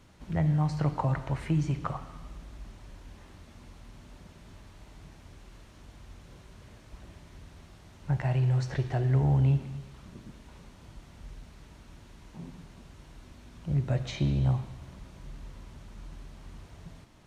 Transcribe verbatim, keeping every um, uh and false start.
del nostro corpo fisico. Magari i nostri talloni, il bacino,